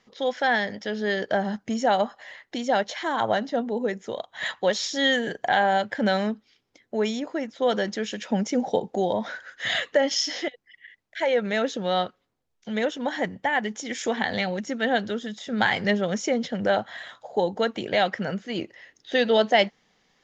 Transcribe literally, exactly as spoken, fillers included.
做饭就是呃比较比较差，完全不会做。我是呃可能唯一会做的就是重庆火锅，但是它也没有什么没有什么很大的技术含量。我基本上都是去买那种现成的火锅底料，可能自己最多在